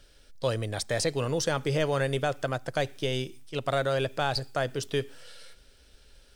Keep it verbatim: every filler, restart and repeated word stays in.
toiminnasta. Ja se kun on useampi hevonen, niin välttämättä kaikki ei kilparadoille pääse tai pysty